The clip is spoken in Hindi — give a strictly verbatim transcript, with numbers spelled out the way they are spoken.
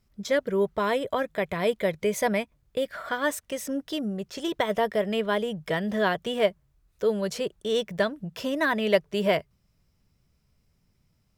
जब रोपाई और कटाई करते समय एक खास किस्म की मिचली पैदा करने वाली गंध आती है तो मुझे एकदम घिन आने लगती है।